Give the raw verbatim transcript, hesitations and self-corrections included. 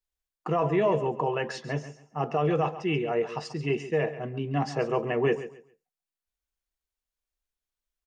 Graddiodd o Goleg Smith a daliodd ati a'i hastudiaethau yn Ninas Efrog Newydd.